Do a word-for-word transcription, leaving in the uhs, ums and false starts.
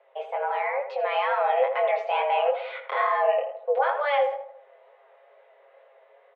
similar to my own understanding. Um, what was